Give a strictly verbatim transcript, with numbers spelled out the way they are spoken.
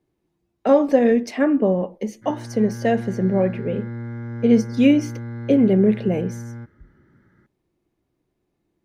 Although tambour is often a surface embroidery, it is used in Limerick lace.